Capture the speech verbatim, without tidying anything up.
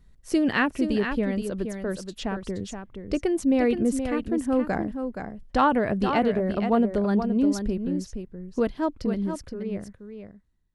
Soon after Soon the appearance after the of its first, of its chapters, first chapters, Dickens married Dickens Miss married Catherine Hogarth, Hogarth, daughter of the daughter editor of, the of one of the London, London newspapers, newspapers, who had helped him, in, his helped him in his career.